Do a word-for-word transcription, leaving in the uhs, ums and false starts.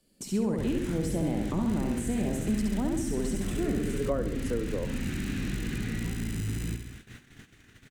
Your in-person and online sales into one source of truth. Guardians, there we go.